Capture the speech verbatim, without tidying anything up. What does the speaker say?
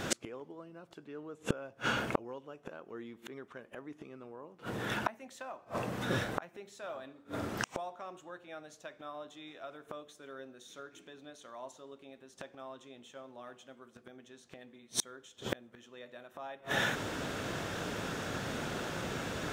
scalable enough to deal with uh, a world like that, where you fingerprint everything in the world? I think so. I think so. And Qualcomm's working on this technology. Other folks that are in the search business are also looking at this technology and shown large numbers of images can be searched and visually identified.